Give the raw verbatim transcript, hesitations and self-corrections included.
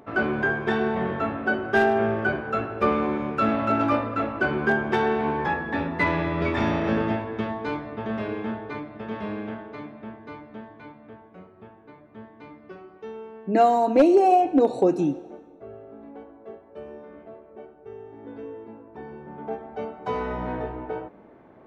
نامه نخودی.